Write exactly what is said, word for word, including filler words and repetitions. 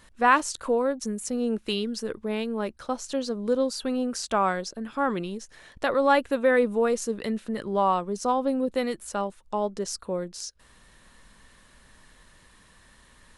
Vast chords and singing themes that rang like clusters of little swinging stars, and harmonies that were like the very voice of infinite law, resolving within itself all discords.